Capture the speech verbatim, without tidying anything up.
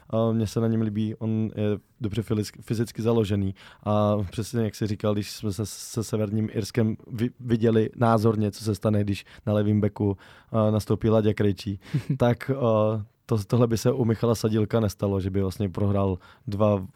a mně se na něm líbí, on je dobře fyzicky založený a přesně jak jsi říkal, když jsme se se Severním Irskem viděli názorně, co se stane, když na levým beku nastoupí Láďa Krejčí, tak to, tohle by se u Michala Sadílka nestalo, že by vlastně prohrál dva